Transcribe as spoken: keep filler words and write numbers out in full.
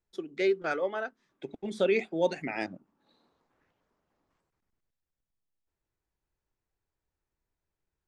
الجيد مع العملاء تكون صريح وواضح معاهم.